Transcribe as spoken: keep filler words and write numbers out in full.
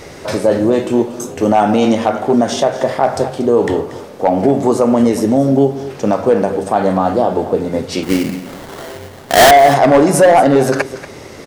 Wachezaji wetu tunaamini hakuna shaka hata kidogo, kwa nguvu za Mwenyezi Mungu tunakwenda kufanya maajabu kwenye mechi hii. Eh, ameuliza inaweza